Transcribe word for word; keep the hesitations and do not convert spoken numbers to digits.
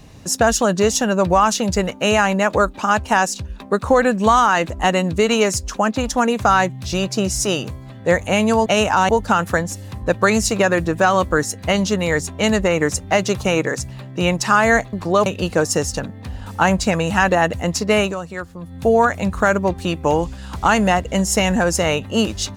A special edition of the Washington A I Network podcast recorded live at NVIDIA's twenty twenty-five G T C, their annual A I conference that brings together developers, engineers, innovators, educators, the entire global ecosystem. I'm Tammy Haddad, and today you'll hear from four incredible people I met in San Jose, each